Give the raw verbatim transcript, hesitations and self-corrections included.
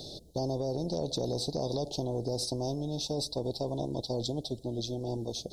بنابراین در جلسات اغلب کنار دست من می‌نشست تا بتواند مترجم تکنولوژی من باشد.